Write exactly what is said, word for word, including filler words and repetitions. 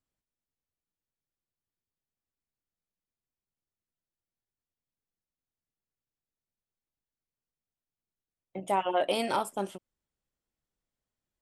انت على ايه اصلا في